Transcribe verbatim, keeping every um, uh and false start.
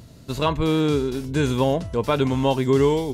Ce serait un peu décevant. Il n'y aura pas de moment rigolo.